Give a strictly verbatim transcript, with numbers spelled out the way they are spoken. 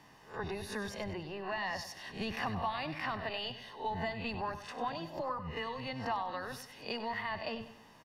producers in the U S The combined company will then be worth twenty-four billion dollars. It will have a